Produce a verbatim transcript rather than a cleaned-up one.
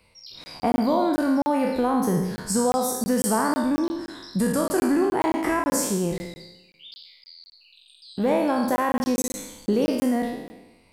En wondermooie planten, zoals de zwanenbloem, de dotterbloem en de krabbescheer. Wij lantaarntjes leefden er